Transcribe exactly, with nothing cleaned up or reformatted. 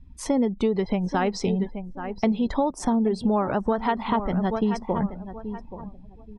Synod do the things I've seen, and he told Saunders more of what had happened at Eastbourne.